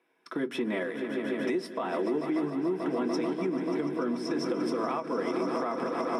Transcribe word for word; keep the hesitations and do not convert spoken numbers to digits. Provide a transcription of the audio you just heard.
Scriptionary. This file will be removed once a human confirms systems are operating properly.